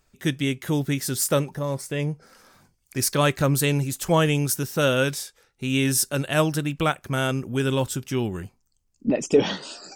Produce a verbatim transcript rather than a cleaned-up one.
It could be a cool piece of stunt casting. This guy comes in, he's Twinings the Third. He is an elderly black man with a lot of jewellery. Let's do it.